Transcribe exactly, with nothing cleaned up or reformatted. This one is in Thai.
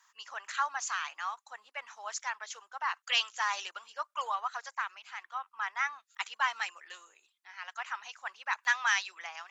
มีคนเข้ามาสายเนาะคนที่เป็นโฮสต์การประชุมก็แบบเกรงใจหรือบางทีก็กลัวว่าเขาจะตามไม่ทันก็มานั่งอธิบายใหม่หมดเลยนะคะแล้วก็ทำให้คนที่แบบนั่งมาอยู่แล้ว